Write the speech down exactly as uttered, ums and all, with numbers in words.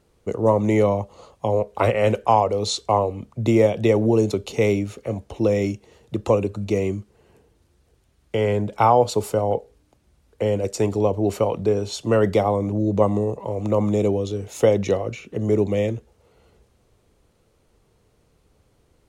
Mitt Romney or, or and others, um, they're they're willing to cave and play the political game. And I also felt, and I think a lot of people felt this, Merrick Garland, who Obama um, nominated, was a fair judge, a middleman.